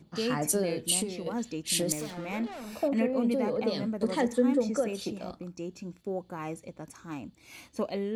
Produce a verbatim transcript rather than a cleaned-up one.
孩子去实现。控制欲就有点不太尊重个体的。